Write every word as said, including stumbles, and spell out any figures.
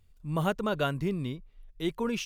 महात्मा गांधींनी एकोणीसशे